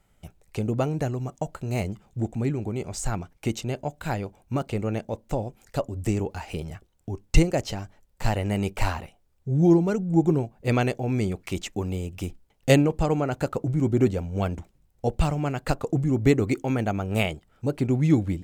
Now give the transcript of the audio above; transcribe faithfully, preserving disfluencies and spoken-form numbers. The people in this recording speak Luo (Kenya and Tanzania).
Kendo bang' ndalo ma ok ng'eny, guok ma iluongo ni Osama kech ne okayo ma kendo ne otho ka odhero ahinya. Otenga cha kare ne ni kare. Wuoro mar guogno ema ne omiyo kech onege. En noparo mana kaka obiro bedo jamwandu. Oparo mana kaka obiro bedo gi omenda mang'eny ma kendo wiye owil